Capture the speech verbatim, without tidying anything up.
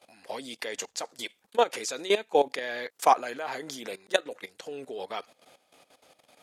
唔可以繼續執業。咁啊，其實呢一個嘅法例咧喺二零一六年通過噶。